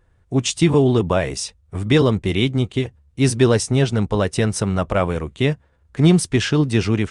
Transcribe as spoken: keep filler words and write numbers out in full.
Учтиво улыбаясь, в белом переднике и с белоснежным полотенцем на правой руке, к ним спешил дежуривший